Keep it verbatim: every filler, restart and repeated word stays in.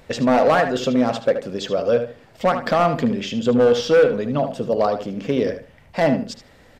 It's might like the sunny aspect of this weather, flat calm conditions are most certainly not to the liking here. Hence,